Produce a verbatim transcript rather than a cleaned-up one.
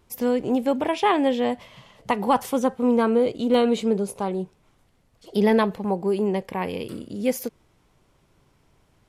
Jest to niewyobrażalne, że tak łatwo zapominamy, ile myśmy dostali, ile nam pomogły inne kraje. I jest to